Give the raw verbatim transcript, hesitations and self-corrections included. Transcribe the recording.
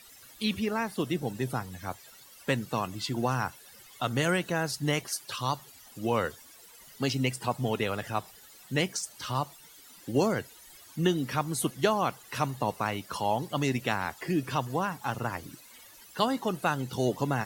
อี พี ล่าสุดที่ผมได้ฟังนะครับเป็นตอนที่ชื่อว่า America's Next Top Word ไม่ใช่ Next Top Model นะครับ Next Top Word หนึ่งคำสุดยอดคำต่อไปของอเมริกาคือคำว่าอะไรเขาให้คนฟังโทรเข้ามา